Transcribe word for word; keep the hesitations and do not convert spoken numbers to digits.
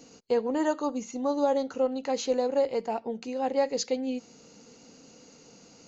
Eguneroko bizimoduaren kronika xelebre eta hunkigarriak eskaini ditu.